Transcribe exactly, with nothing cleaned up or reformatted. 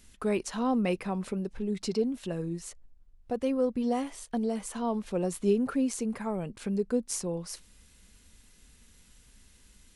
Great harm may come from the polluted inflows, but they will be less and less harmful as the increasing current from the good source